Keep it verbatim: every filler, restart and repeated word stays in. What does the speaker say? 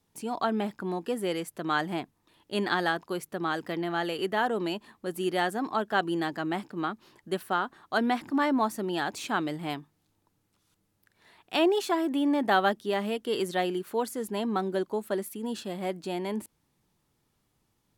اور محکموں کے زیر استعمال ہیں۔ ان آلات کو استعمال کرنے والے اداروں میں وزیر اعظم اور کابینہ کا محکمہ دفاع اور محکمہ موسمیات شامل ہیں۔ عینی شاہدین نے دعویٰ کیا ہے کہ اسرائیلی فورسز نے منگل کو فلسطینی شہر جینن